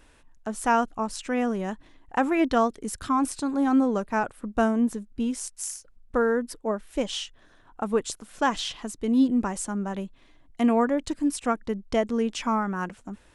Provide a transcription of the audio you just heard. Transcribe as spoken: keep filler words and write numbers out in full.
of South Australia, every adult is constantly on the lookout for bones of beasts, birds, or fish, of which the flesh has been eaten by somebody, in order to construct a deadly charm out of them.